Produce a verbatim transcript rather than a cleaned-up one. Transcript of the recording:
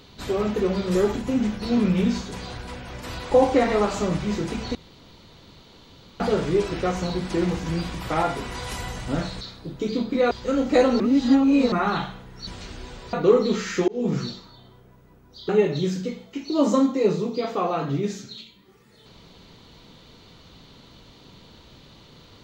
Só entre homem e mulher, o que tem de puro nisso? Qual que é a relação disso? O que, que tem nada a ver a aplicação do termo significado? Né? O que, que o criador... Eu não quero imaginar. O criador do shoujo falaria disso. O que, que, que o Osamu Tezuka ia falar disso?